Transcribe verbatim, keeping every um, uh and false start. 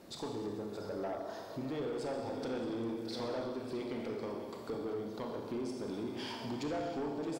ಇಸ್ಕೊಂಡಿದ್ದೆ ಅಂತಕ್ಕಲ್ಲ. ಹಿಂದೆ ಎರಡು ಸಾವಿರದ ಹತ್ತರಲ್ಲಿ ಸೌರಾವತಿ ಫೇಕ್ ಎಂಟರ್ ಇಟ್ಕೊಂಡ ಕೇಸ್ನಲ್ಲಿ ಗುಜರಾತ್ ಕೋರ್ಟ್ನಲ್ಲಿ